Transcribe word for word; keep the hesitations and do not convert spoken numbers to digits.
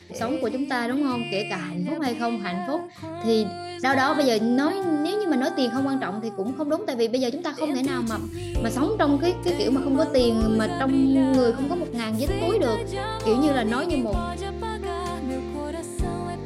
Cuộc sống của chúng ta, đúng không? Kể cả hạnh phúc hay không hạnh phúc thì đâu đó bây giờ nói nếu như mà nói tiền không quan trọng thì cũng không đúng, tại vì bây giờ chúng ta không thể nào mà mà sống trong cái cái kiểu mà không có tiền, mà trong người không có một ngàn dính túi được, kiểu như là nói như một